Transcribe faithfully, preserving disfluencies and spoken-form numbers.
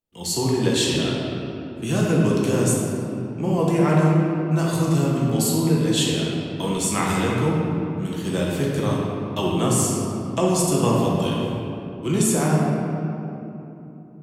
أصول الأشياء. في هذا البودكاست مواضيعنا نأخذها من أصول الأشياء أو نصنعها لكم من خلال فكرة أو نص أو استضافة ضيف ونسعى